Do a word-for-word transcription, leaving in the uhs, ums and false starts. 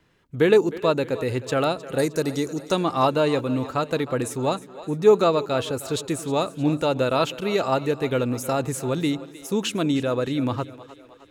ಬೆಳೆ ಉತ್ಪಾದಕತೆ ಹೆಚ್ಚಳ, ರೈತರಿಗೆ ಉತ್ತಮ ಆದಾಯವನ್ನು ಖಾತರಿಪಡಿಸುವ, ಉದ್ಯೋಗಾವಕಾಶ ಸೃಷ್ಟಿಸುವ ಮುಂತಾದ ರಾಷ್ಟ್ರೀಯ ಆದ್ಯತೆಗಳನ್ನು ಸಾಧಿಸುವಲ್ಲಿ ಸೂಕ್ಷ್ಮ ನೀರಾವರಿ ಮಹತ್ವ